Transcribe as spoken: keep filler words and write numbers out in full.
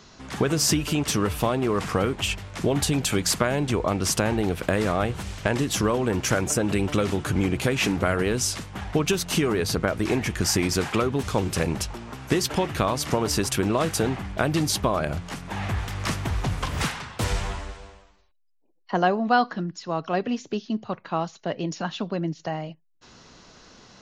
Whether seeking to refine your approach, wanting to expand your understanding of A I and its role in transcending global communication barriers, or just curious about the intricacies of global content, this podcast promises to enlighten and inspire. Hello and welcome to our Globally Speaking podcast for International Women's Day.